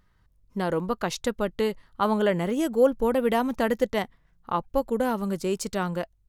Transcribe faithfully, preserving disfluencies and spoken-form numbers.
நான் ரொம்ப கஷ்டப்பட்டு அவங்கள நிறைய கோல் போட விடாம தடுத்துட்டேன், அப்ப கூட அவங்க ஜெயிச்சுட்டாங்க.